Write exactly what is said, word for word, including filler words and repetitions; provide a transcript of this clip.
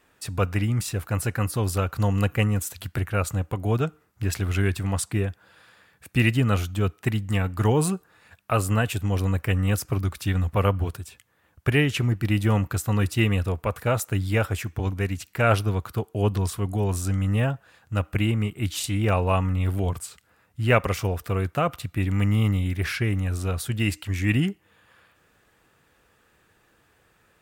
бодримся. В конце концов, за окном наконец-таки прекрасная погода, если вы живете в Москве. Впереди нас ждет три дня гроз, а значит, можно наконец продуктивно поработать. Прежде чем мы перейдем к основной теме этого подкаста, я хочу поблагодарить каждого, кто отдал свой голос за меня на премии эйч си и Alumni Awards. Я прошел второй этап, теперь мнение и решение за судейским жюри.